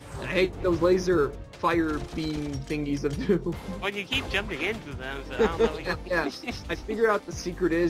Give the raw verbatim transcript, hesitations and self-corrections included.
I hate those laser fire beam thingies of doom. Well, you keep jumping into them, so I don't know what you... Yeah, I figured out the secret is